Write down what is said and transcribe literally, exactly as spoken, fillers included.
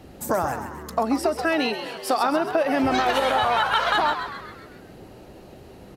Front. Oh, he's so tiny. So I'm gonna put him in my little